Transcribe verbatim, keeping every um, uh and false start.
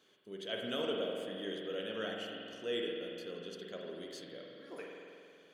which I've known about for years, but I never actually played it until just a couple of weeks ago. Really?